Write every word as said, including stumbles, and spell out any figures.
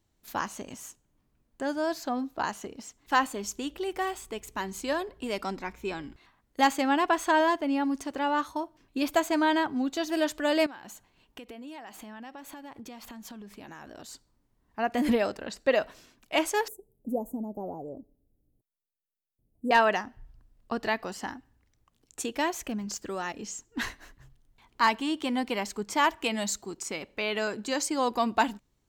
Fases. Todos son fases. Fases cíclicas de expansión y de contracción. La semana pasada tenía mucho trabajo y esta semana muchos de los problemas que tenía la semana pasada ya están solucionados. Ahora tendré otros, pero esos ya se han acabado. Y ahora, otra cosa. Chicas que menstruáis. Aquí quien no quiera escuchar, que no escuche, pero yo sigo compartiendo